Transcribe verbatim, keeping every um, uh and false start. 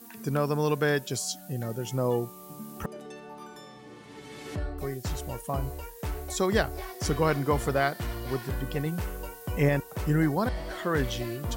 to know them a little bit. Just, you know, there's no, it's just more fun. So yeah, so go ahead and go for that with the beginning. And, you know, we want to encourage you to